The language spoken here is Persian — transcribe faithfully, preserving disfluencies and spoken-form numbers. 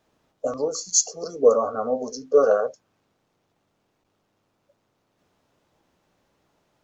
امروز هیچ توری با راهنما وجود دارد؟